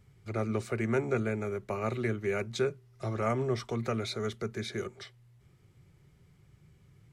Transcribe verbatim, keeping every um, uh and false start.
Malgrat l'oferiment d'Helena de pagar-li el viatge, Abraham no escolta les seves peticions.